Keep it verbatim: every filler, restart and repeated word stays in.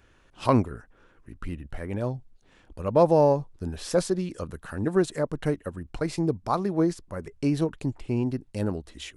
Hunger, repeated Paganel, but above all, the necessity of the carnivorous appetite of replacing the bodily waste by the azote contained in animal tissue.